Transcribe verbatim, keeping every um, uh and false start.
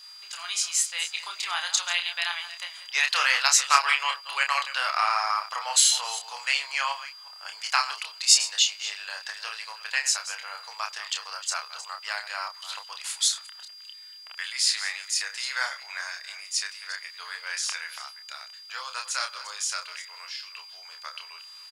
non esiste e continuare a giocare liberamente. Direttore, l'A S Napoli due Nord ha promosso un convegno invitando tutti i sindaci del territorio di competenza per combattere il gioco d'azzardo, una piaga purtroppo diffusa. Bellissima iniziativa, una iniziativa che doveva essere fatta. Il gioco d'azzardo poi è stato riconosciuto come patologia.